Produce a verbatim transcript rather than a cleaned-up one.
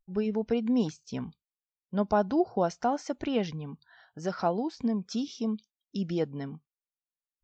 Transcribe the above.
бы его предместьем, но по духу остался прежним, захолустным, тихим и бедным.